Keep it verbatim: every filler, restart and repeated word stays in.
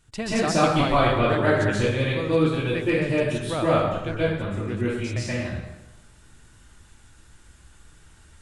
Tents, Tents occupied by the wreckers had been enclosed in a thick hedge of scrub to protect them from the drifting sand.